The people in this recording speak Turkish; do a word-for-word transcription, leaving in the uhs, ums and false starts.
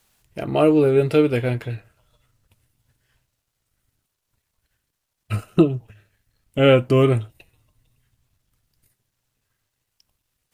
Ya Marvel evreni tabii de kanka. Evet, doğru.